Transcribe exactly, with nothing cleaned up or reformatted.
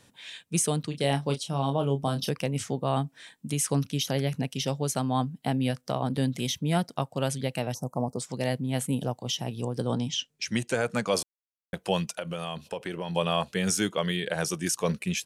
Viszont ugye, hogyha valóban csökkenni fog a diszkont kistelegyeknek is a hozama emiatt a döntés miatt, akkor az ugye kevesebb kamatot fog eredményezni lakossági oldalon is. És mit tehetnek az, pont ebben a papírban van a pénzük, ami ehhez a diszkont